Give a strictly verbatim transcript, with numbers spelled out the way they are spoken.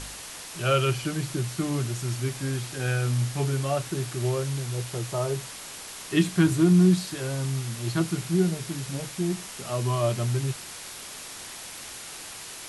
Ja, da stimme ich dir zu. Das ist wirklich ähm, Problematik geworden in letzter Zeit. Ich persönlich, ähm, ich hatte früher natürlich Netflix, aber dann bin ich